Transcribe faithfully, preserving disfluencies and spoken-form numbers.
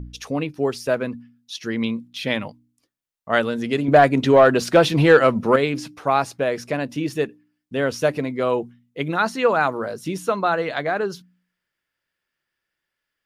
twenty-four seven streaming channel. All right, Lindsay, getting back into our discussion here of Braves prospects, kind of teased it there a second ago. Ignacio Alvarez, he's somebody, I got his